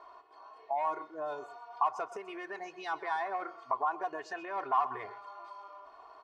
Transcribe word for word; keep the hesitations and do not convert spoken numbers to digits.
और आप सबसे निवेदन है कि यहाँ पे आए और भगवान का दर्शन लें और लाभ लें।